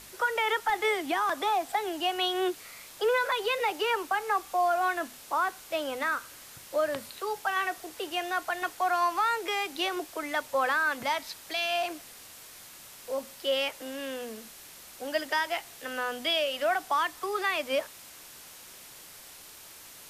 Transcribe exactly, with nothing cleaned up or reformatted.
கொண்டிருப்பது யாதேசன் கேமிங். இனி நம்ம என்ன கேம் பண்ண போறோம்னு பார்த்தீங்கன்னா ஒரு சூப்பரான குட்டி கேம் தான் பண்ண போறோம். வாங்க கேமுக்குள்ள போலாம். Let's play. ஓகே, ம் உங்களுக்காக நம்ம வந்து இதோட பார்ட் டூ தான் இது.